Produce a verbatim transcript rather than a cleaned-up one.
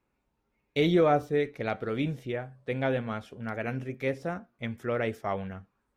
Ello hace que la provincia tenga además una gran riqueza en flora y fauna.